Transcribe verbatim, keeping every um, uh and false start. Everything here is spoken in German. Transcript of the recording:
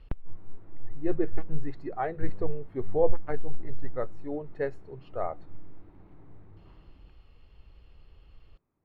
Hier befinden sich die Einrichtungen für Vorbereitung, Integration, Test und Start.